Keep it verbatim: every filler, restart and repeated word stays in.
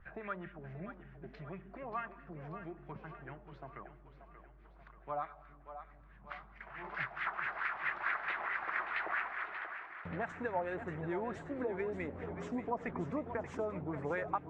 témoigner pour vous et qui vont convaincre pour vous vos prochains clients, tout simplement. Voilà. Merci d'avoir regardé cette vidéo. Si vous l'avez aimé, si vous pensez que d'autres personnes devraient apprendre